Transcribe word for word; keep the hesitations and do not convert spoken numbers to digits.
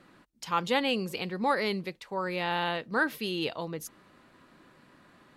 Tom Jennings, Andrew Morton, Victoria Murphy, Omid